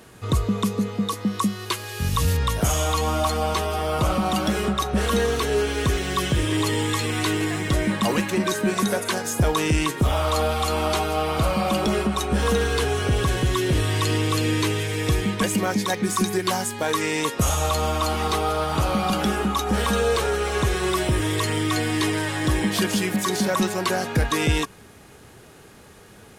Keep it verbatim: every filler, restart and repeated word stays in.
Awaken the spirit that cast away. Let's march like this is the last parade. Shape shifting shadows on darker days.